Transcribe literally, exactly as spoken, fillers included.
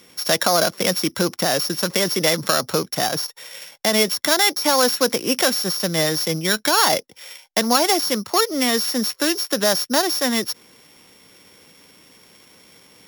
So I call it a fancy poop test. It's a fancy name for a poop test. And it's going to tell us what the ecosystem is in your gut. And why that's important is since food's the best medicine, it's